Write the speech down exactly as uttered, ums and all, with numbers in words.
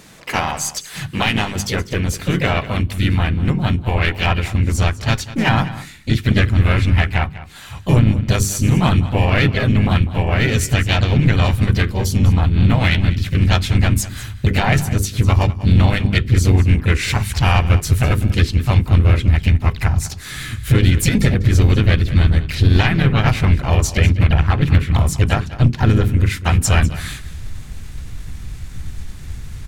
Cast. Mein Name ist Jörg Dennis Krüger und wie mein Nummernboy gerade schon gesagt hat, ja, ich bin der Conversion Hacker. Und das Nummernboy, der Nummernboy, ist da gerade rumgelaufen mit der großen Nummer neun und ich bin gerade schon ganz begeistert, dass ich überhaupt neun Episoden geschafft habe zu veröffentlichen vom Conversion Hacking Podcast. Für die zehnte Episode werde ich mir eine kleine Überraschung ausdenken, oder habe ich mir schon ausgedacht, und alle dürfen gespannt sein.